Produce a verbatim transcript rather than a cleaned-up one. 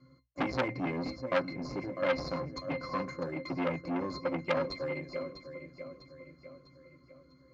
These ideas are considered by some to be contrary to the ideals of egalitarianism.